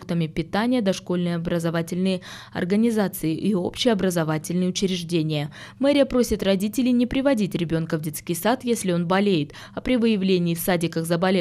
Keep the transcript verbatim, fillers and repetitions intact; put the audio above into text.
питания дошкольные образовательные организации и общеобразовательные учреждения. Мэрия просит родителей не приводить ребенка в детский сад, если он болеет, а при выявлении в садиках заболевших